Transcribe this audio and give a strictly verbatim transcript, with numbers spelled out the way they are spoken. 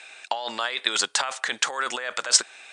all night. It was a tough, contorted layup, but that's the